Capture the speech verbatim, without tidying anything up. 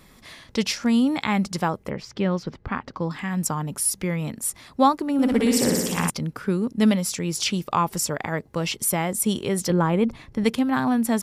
to train and develop their skills with practical hands-on experience. Welcoming the producers, cast and crew, the ministry's chief officer Eric Bush says he is delighted that the Cayman Islands has